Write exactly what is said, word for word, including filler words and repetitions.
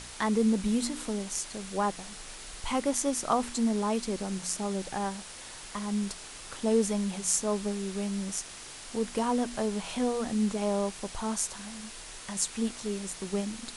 and in the beautifulest of weather, Pegasus often alighted on the solid earth, and, closing his silvery wings, would gallop over hill and dale for pastime, as fleetly as the wind.